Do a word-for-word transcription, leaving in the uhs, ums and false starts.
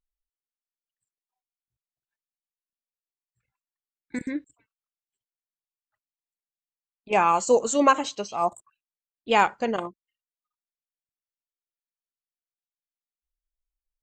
Mhm. Ja, so, so mache ich das auch. Ja, genau.